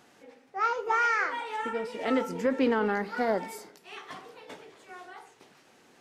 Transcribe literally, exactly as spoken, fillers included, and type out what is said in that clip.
And it's dripping on our heads.